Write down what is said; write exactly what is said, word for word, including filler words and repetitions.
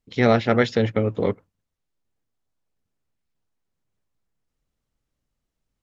Tem que relaxar bastante quando eu toco.